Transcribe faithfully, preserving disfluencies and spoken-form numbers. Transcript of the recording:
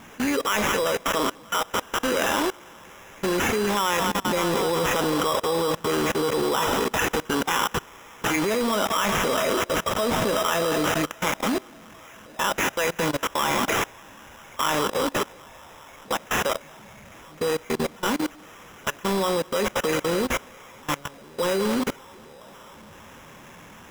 You isolate them up here. You see how I've then all of a sudden got all of these little lashes sticking out. If you really want to isolate as close to the eyelid as you can, without scraping the client's eyelid, like so. Do it a few more times. I come along with those tweezers and wave